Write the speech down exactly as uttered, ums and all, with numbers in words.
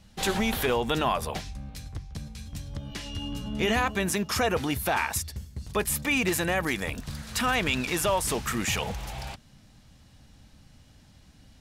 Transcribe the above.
to refill the nozzle. It happens incredibly fast, but speed isn't everything. Timing is also crucial.